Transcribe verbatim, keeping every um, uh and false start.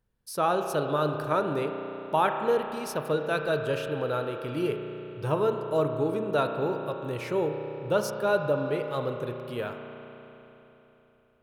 साल सलमान खान ने पार्टनर की सफलता का जश्न मनाने के लिए धवन और गोविंदा को अपने शो दस का दम में आमंत्रित किया।